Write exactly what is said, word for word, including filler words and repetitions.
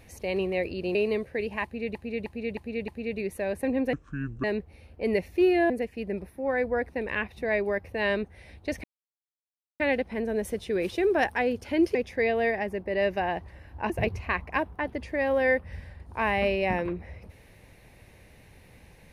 standing there eating, and pretty happy to do, to do, to do, to do so. Sometimes I feed them in the field, I feed them before I work them, after I work them, just kind of depends on the situation. But I tend to my trailer as a bit of a, as I tack up at the trailer, I um,